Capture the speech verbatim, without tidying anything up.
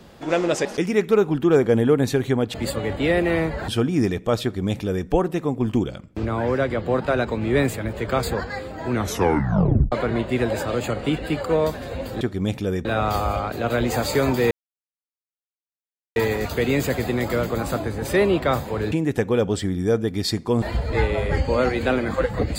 El director de Cultura de Canelones, Sergio Machín, piso que tiene, consolida el espacio que mezcla deporte con cultura. Una obra que aporta a la convivencia, en este caso, una sola. Va a permitir el desarrollo artístico, que mezcla de la, la realización de, de experiencias que tienen que ver con las artes escénicas. Por el fin destacó la posibilidad de que se con... eh, poder brindarle mejores condiciones.